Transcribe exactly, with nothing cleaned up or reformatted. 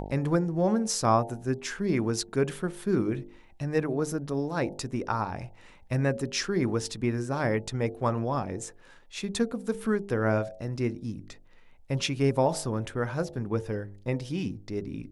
And when the woman saw that the tree was good for food, and that it was a delight to the eye, and that the tree was to be desired to make one wise, she took of the fruit thereof, and did eat. And she gave also unto her husband with her, and he did eat.